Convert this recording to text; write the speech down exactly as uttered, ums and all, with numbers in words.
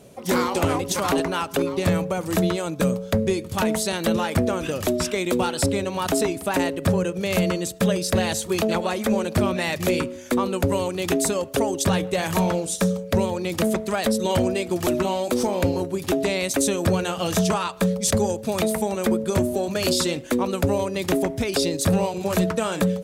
Yeah, they try to knock me down, bury me under. Big pipe sounding like thunder. Skated by the skin of my teeth. I had to put a man in his place last week. Now why you wanna come at me? I'm the wrong nigga to approach like that, Holmes. Wrong nigga for threats, long nigga with long chrome. But we can dance till one of us drop. You score points falling with good formation. I'm the wrong nigga for patience, wrong one and done.